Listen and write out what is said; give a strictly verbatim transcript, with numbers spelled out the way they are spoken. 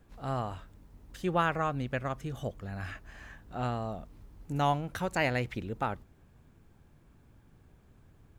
เออพี่ว่ารอบนี้เป็นรอบที่หกแล้วนะเออน้องเข้าใจอะไรผิดหรือเปล่า